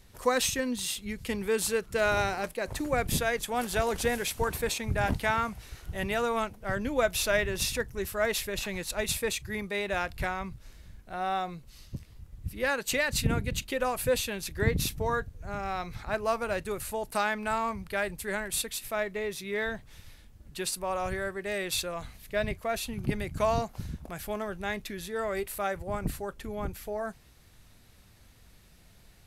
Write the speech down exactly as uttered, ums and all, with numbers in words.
Questions, you can visit, uh, I've got two websites. One is alexander sport fishing dot com, and the other one, our new website, is strictly for ice fishing. It's ice fish green bay dot com. Um, if you had a chance, you know, get your kid out fishing. It's a great sport. Um, I love it. I do it full time now. I'm guiding three hundred sixty-five days a year, just about out here every day. So if you got any questions, you can give me a call. My phone number is nine two zero, eight five one, four two one four.